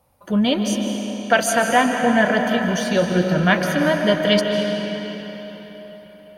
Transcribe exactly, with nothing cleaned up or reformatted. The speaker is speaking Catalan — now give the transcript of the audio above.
Oponents percebran una retribució bruta màxima de tres.